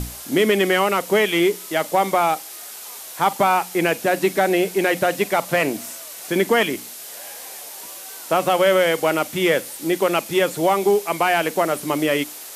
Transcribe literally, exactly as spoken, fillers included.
Mimi nimeona kweli ya kwamba hapa inahitajika ni inahitajika fence. Si ni kweli? Sasa wewe bwana P S, niko na P S wangu ambaye alikuwa anasimamia hii